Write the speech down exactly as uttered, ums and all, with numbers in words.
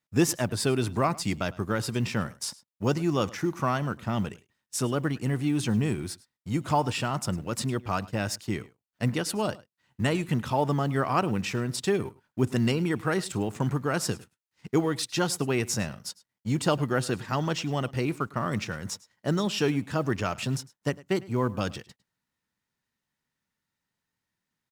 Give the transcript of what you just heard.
This episode is brought to you by Progressive Insurance. Whether you love true crime or comedy, celebrity interviews or news, you call the shots on what's in your podcast queue. And guess what? Now you can call them on your auto insurance too with the Name Your Price tool from Progressive. It works just the way it sounds. You tell Progressive how much you want to pay for car insurance, and they'll show you coverage options that fit your budget.